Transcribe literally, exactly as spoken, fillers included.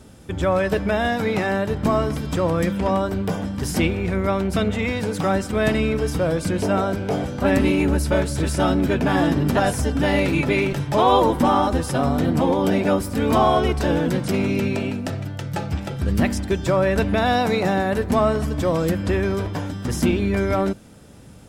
The joy that Mary had, it was the joy of one, to see her own son Jesus Christ when he was first her son. When he was first her son, good man and blessed may he be, oh Father, Son, and Holy Ghost through all eternity. The next good joy that Mary had, it was the joy of two, to see her own